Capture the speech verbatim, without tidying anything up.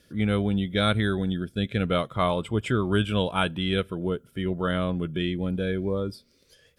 you know, when you got here, when you were thinking about college, what your original idea for what Phil Brown would be one day was?